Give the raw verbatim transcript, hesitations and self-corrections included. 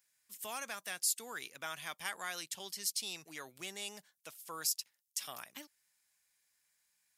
thought about that story, about how Pat Riley told his team, we are winning the first time. I-